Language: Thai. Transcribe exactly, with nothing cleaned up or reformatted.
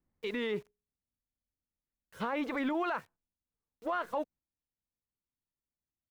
ดีใครจะไปรู้ล่ะว่าเขา